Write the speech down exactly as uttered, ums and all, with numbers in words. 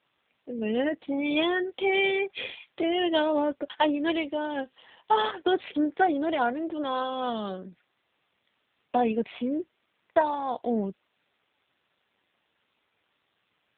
여자친구한테 들어왔고. 아, 이 노래가, 아, 너 진짜 이 노래 아는구나. 나 이거 진짜, 어,